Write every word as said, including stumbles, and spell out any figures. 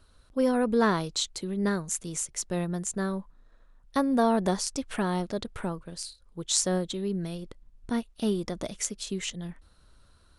We are obliged to renounce these experiments now, and are thus deprived of the progress which surgery made by aid of the executioner.